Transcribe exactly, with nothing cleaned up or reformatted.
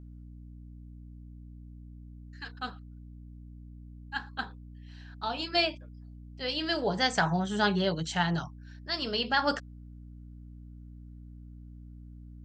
哦，因为对，因为我在小红书上也有个 channel，那你们一般会